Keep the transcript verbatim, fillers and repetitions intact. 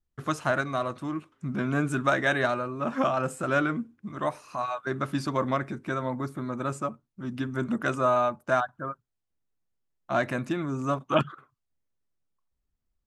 الفسحة يرن على طول، بننزل بقى جري على ال... على السلالم، نروح بيبقى في سوبر ماركت كده موجود في المدرسة، بتجيب منه كذا بتاع كده. آه كانتين بالظبط.